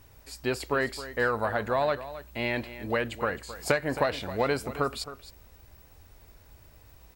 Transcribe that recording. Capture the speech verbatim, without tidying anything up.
disc brakes, air over hydraulic, and wedge brakes. Second question, what is the purpose